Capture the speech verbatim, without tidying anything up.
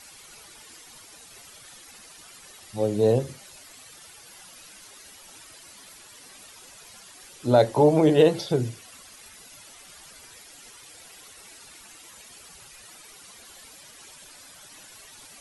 Muy bien. La Q, muy bien.